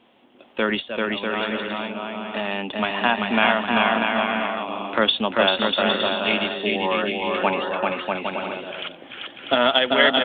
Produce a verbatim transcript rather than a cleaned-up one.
thirty-seven, thirty-nine, and my half marathon personal best was eighty-four, twenty, twenty, twenty, twenty. Uh, I wear